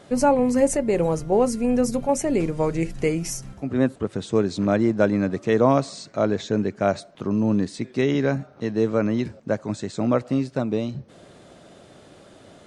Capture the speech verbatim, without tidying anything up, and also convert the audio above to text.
Os alunos receberam as boas-vindas do conselheiro Valdir Teis. Cumprimento os professores Maria Idalina de Queiroz, Alexandre Castro Nunes Siqueira e Devanir da Conceição Martins e também